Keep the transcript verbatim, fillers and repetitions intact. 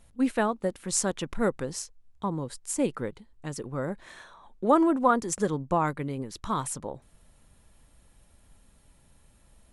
We felt that for such a purpose, almost sacred, as it were, one would want as little bargaining as possible.